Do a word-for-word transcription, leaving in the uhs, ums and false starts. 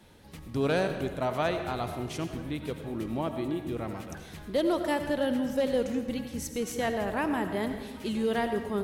d'horaire de travail à la fonction publique pour le mois béni de Ramadan. Dans nos quatre nouvelles rubriques spéciales Ramadan, il y aura le